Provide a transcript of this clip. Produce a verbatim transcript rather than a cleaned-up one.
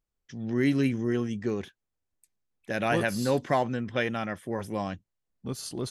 really, really good that I let's, have no problem in playing on our fourth line. Let's let's